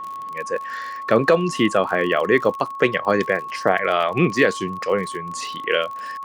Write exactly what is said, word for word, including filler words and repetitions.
嘅啫。咁今次就係由呢個北冰洋開始俾人 track 啦，咁唔知係算早定算遲啦。